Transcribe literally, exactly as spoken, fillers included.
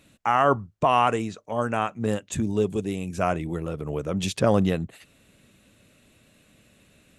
our bodies are not meant to live with the anxiety we're living with. I'm just telling you.